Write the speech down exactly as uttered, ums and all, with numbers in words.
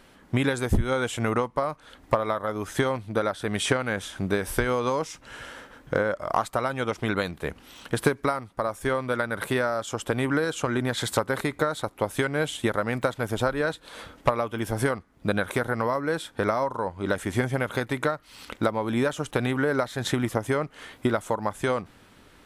miles de ciudades en Europa para la reducción de las emisiones de C O dos eh, hasta el año dos mil veinte. Este plan para acción de la energía sostenible son líneas estratégicas, actuaciones y herramientas necesarias para la utilización de energías renovables, el ahorro y la eficiencia energética, la movilidad sostenible, la sensibilización y la formación